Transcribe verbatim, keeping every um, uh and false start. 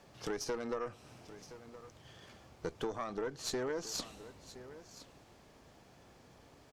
three-cylinder, the two hundred series.